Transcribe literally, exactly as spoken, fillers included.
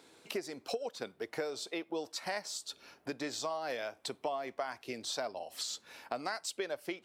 Is important because it will test the desire to buy back in sell-offs, and that's been a feature